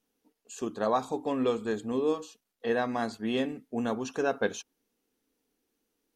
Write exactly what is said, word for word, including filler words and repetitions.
Su trabajo con los desnudos era más bien una búsqueda personal.